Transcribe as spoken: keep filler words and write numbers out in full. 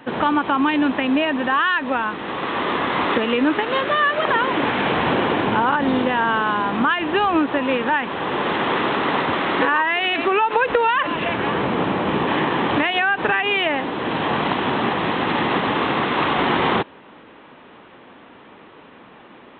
Como a tua mãe não tem medo da água? Sueli não tem medo da água, não. Olha, mais um, Sueli, vai. Aí, pulou muito alto. Vem outra aí.